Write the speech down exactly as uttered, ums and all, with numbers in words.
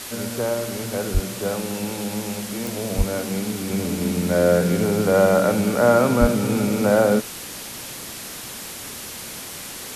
هل تنقمون منا إلا أن آمنا